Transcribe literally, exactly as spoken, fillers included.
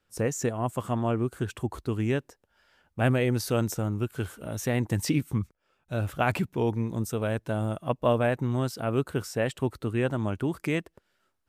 das Essen einfach einmal wirklich strukturiert, weil wir eben so einen, so einen wirklich sehr intensiven äh, Fragebogen und so weiter abarbeiten muss, auch wirklich sehr strukturiert einmal durchgeht